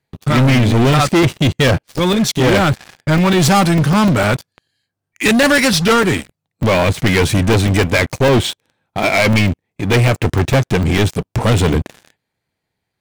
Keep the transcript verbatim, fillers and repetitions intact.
You mean Zelensky? Yeah. Zelensky, yeah. yeah. And when he's out in combat, it never gets dirty. Well, that's because he doesn't get that close. I, I mean, they have to protect him. He is the president.